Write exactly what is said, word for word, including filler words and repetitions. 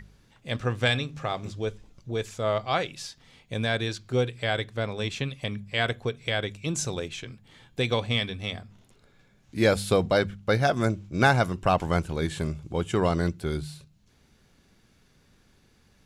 and preventing problems with, with uh, ice. And that is good attic ventilation and adequate attic insulation. They go hand in hand. Yes, so by by having not having proper ventilation, what you run into is